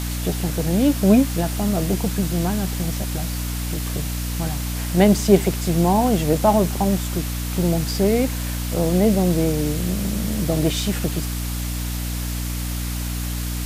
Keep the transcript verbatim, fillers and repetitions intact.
gestion économique, oui, la femme a beaucoup plus de mal à trouver sa place, je trouve. Voilà. Même si effectivement, et je ne vais pas reprendre ce que tout le monde sait, on est dans des, dans des chiffres qui